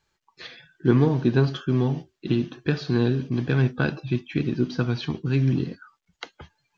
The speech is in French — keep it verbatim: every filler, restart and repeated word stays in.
Le manque d'instruments et de personnel ne permet pas d'effectuer des observations régulières.